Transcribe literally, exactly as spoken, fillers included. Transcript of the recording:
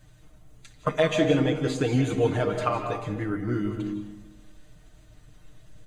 I'm actually going to make this thing usable and have a top that can be removed.